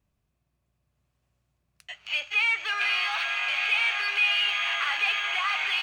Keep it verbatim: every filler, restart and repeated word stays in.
This is real, this is me, I'm exactly